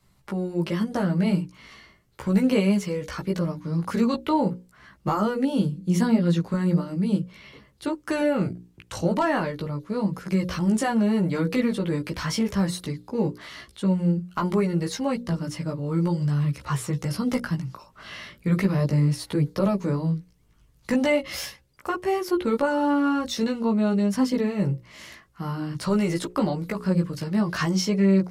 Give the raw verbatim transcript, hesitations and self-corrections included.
보게 한 다음에 보는 게 제일 답이더라고요. 그리고 또 마음이 이상해가지고 고양이 마음이 조금 더 봐야 알더라고요. 그게 당장은 열 개를 줘도 열 개 다 싫다 할 수도 있고 좀 안 보이는데 숨어 있다가 제가 뭘 먹나 이렇게 봤을 때 선택하는 거 이렇게 봐야 될 수도 있더라고요. 근데 카페에서 돌봐주는 거면은 사실은 아 저는 이제 조금 엄격하게 보자면 간식을